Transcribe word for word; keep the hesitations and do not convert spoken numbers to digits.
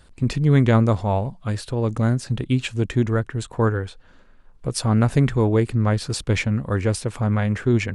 Continuing down the hall, I stole a glance into each of the two directors' quarters, but saw nothing to awaken my suspicion or justify my intrusion.